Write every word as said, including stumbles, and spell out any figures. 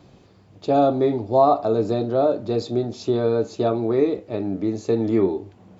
Chan Meng Wah Alexander Jasmine Ser Xiang Wei and Vincent Leow